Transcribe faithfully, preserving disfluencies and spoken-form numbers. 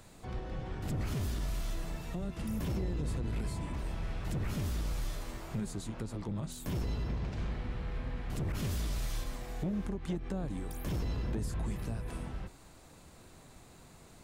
Aquí tienes el recibo. ¿Necesitas algo más? Un propietario descuidado.